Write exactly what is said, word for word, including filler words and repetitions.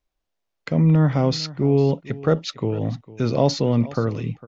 Cumnor House School, a prep school, is also in Purley.